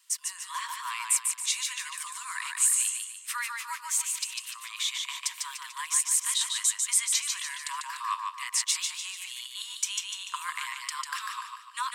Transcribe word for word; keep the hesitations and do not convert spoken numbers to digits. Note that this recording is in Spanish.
Smooth laugh lines with Jupiter Valuric C. For important safety information and to find a licensed specialist, visit Jupiter dot com. That's J U V E D E R N dot com.